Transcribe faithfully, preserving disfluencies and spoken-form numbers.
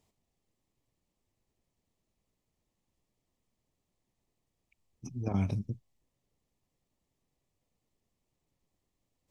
La verdad.